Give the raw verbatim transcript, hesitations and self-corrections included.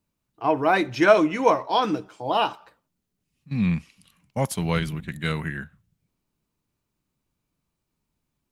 All right, Joe, you are on the clock. Hmm. Lots of ways we could go here.